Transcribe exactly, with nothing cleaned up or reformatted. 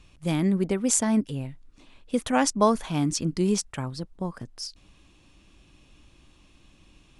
Then, with a resigned air, he thrust both hands into his trouser pockets.